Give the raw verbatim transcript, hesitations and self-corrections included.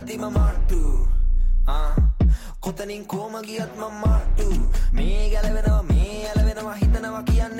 Di mamartu ah කොතනින් කොමගියත් මම මාට්ටු මේ ගැලවෙනවා මේ ඇලවෙනවා හිතනවා කියන්නේ